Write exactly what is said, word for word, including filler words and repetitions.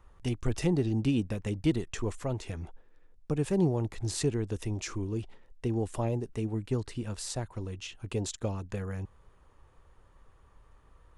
They pretended indeed that they did it to affront him, but if anyone consider the thing truly, they will find that they were guilty of sacrilege against God therein.